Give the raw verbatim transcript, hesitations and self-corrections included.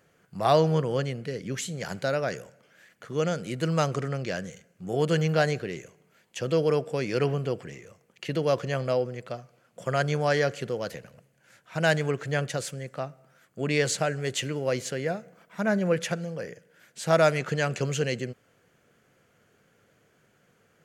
마음은 원인데 육신이 안 따라가요. 그거는 이들만 그러는 게 아니에요. 모든 인간이 그래요. 저도 그렇고 여러분도 그래요. 기도가 그냥 나옵니까? 고난이 와야 기도가 되는 거예요. 하나님을 그냥 찾습니까? 우리의 삶에 즐거움이 있어야 하나님을 찾는 거예요. 사람이 그냥 겸손해지면